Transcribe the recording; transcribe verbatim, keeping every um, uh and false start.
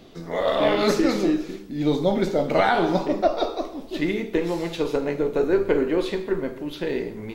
Sí, sí, sí. Y los nombres tan raros, ¿no? Sí, tengo muchas anécdotas de él, pero yo siempre me puse mi